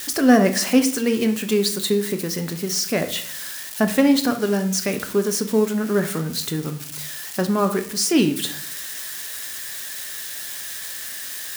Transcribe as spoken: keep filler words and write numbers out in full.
Mister Lennox hastily introduced the two figures into his sketch, and finished up the landscape with a subordinate reference to them, as Margaret perceived.